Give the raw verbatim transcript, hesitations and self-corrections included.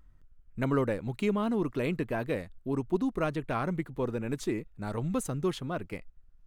நம்மளோட முக்கியமான ஒரு கிளையண்டுக்காக ஒரு புது பிராஜெக்ட் ஆரம்பிக்க போறத நினைச்சு நான் ரொம்ப சந்தோஷமா இருக்கேன்.